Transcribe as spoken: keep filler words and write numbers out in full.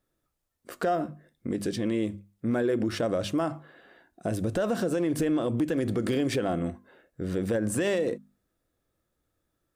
מופקר, מצד שני מלא בושה ואשמה. אז בתווך הזה נמצאים מרבית המתבגרים שלנו, ו- ועל זה